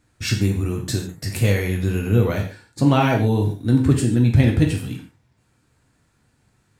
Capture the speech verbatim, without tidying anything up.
You should be able to to, to carry it, da, da, da, right? So I'm like, all right, well, let me put you, let me paint a picture for you.